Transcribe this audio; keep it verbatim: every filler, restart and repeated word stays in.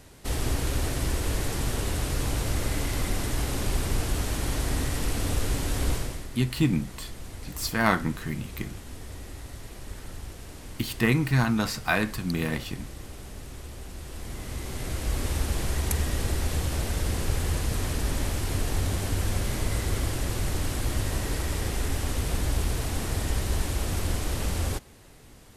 Ihr Kind, die Zwergenkönigin. Ich denke an das alte Märchen.